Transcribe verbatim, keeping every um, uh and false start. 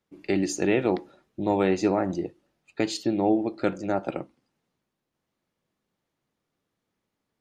Элис Ревел, Новая Зеландия, в качестве нового координатора.